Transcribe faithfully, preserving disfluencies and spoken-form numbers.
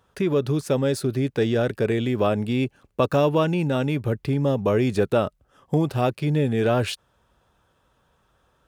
થી વધુ સમય સુધી તૈયાર કરેલી વાનગી પકાવવાની નાની ભઠ્ઠીમાં બળી જતાં હું થાકીને નિરાશ